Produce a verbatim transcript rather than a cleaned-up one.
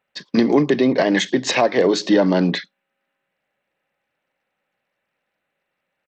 Nimm unbedingt eine Spitzhacke aus Diamant.